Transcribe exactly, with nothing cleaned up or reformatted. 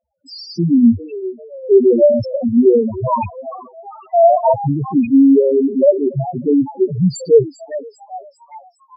see over the last year and a half. This is the uh, he says